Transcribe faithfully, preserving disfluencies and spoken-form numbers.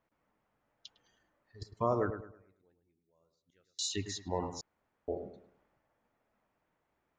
His father died when he was just six months old.